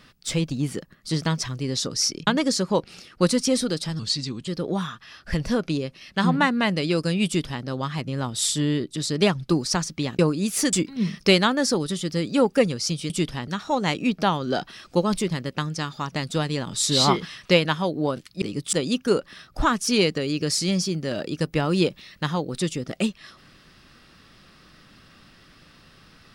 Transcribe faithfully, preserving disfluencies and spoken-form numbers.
吹笛子，就是当场地的首席。然后那个时候我就接触的传统戏剧，我觉得哇很特别，然后慢慢的又跟豫剧团的王海宁老师就是亮度莎士比亚有一次剧、嗯、对，然后那时候我就觉得又更有兴趣剧团。那后来遇到了国光剧团的当家花旦朱安丽老师哦，对，然后我的一个的一个跨界的一个实验性的一个表演，然后我就觉得哎。